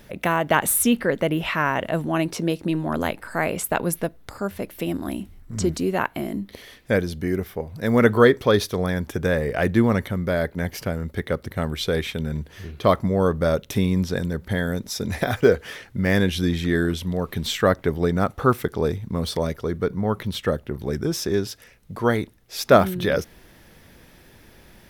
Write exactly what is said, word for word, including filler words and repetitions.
God, that secret that he had of wanting to make me more like Christ, that was the perfect family to do that in. That is beautiful. And what a great place to land today. I do want to come back next time and pick up the conversation and mm. talk more about teens and their parents and how to manage these years more constructively, not perfectly, most likely, but more constructively. This is great stuff, mm. Jess.